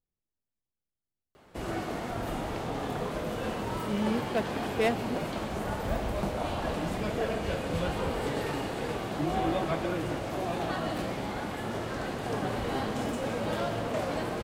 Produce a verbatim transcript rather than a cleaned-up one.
E fica aqui perto.